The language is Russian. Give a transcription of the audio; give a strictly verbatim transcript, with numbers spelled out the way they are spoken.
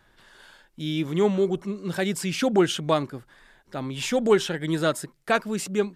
и в нем могут находиться еще больше банков, там еще больше организаций. Как вы себе